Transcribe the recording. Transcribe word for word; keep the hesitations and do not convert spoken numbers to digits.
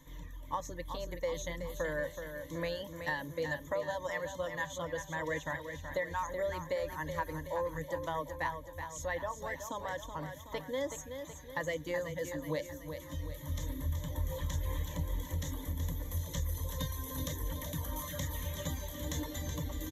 Also, the Bikini Division for, for me, um, being the pro level, amateur level, national level, doesn't matter where you are, they're not really big on having an overdeveloped back. So I don't work so much on thickness as I do his width.